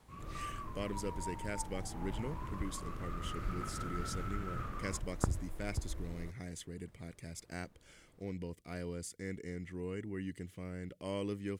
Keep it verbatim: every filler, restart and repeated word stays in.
Bottoms Up is a Castbox original produced in partnership with Studio seventy-one. Castbox is the fastest growing, highest rated podcast app on both iOS and Android, where you can find all of your